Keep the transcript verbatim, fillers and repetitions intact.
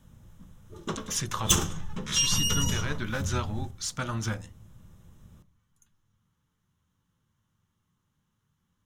Ses travaux suscitent l'intérêt de Lazzaro Spallanzani.